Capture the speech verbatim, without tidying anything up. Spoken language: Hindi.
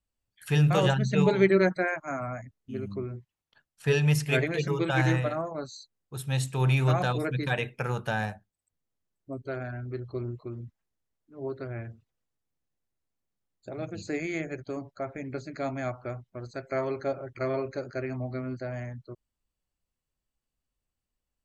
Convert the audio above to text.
फिल्म हाँ, तो उसमें जानते हो। सिंपल वीडियो रहता है, हाँ हम्म, बिल्कुल। फिल्म गाड़ी में स्क्रिप्टेड सिंपल होता वीडियो है, बनाओ बस। उसमें स्टोरी हाँ होता है, पूरा उसमें चीज कैरेक्टर होता है। होता है, बिल्कुल बिल्कुल। वो तो है। चलो फिर सही है, फिर तो काफी इंटरेस्टिंग काम है आपका, और ट्रैवल का ट्रैवल का, करने का मौका मिलता है तो